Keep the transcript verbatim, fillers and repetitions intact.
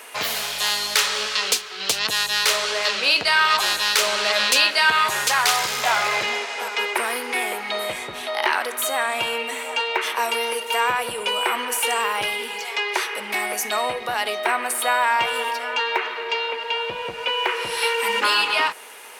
Nobody by my side. I need ya.